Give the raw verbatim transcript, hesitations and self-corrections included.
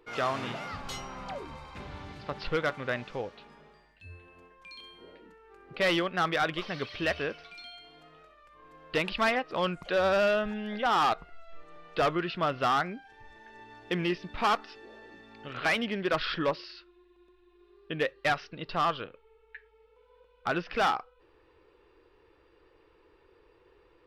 Gar nicht. Es verzögert nur deinen Tod. Okay, hier unten haben wir alle Gegner geplättet. Denke ich mal jetzt. Und, ähm, ja. Da würde ich mal sagen, im nächsten Part reinigen wir das Schloss in der ersten Etage. Alles klar.